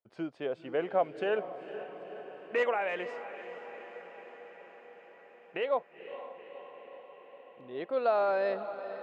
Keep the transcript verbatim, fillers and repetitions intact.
Tid til at sige velkommen til Nikolaj Wallis. Nico? Nikolaj.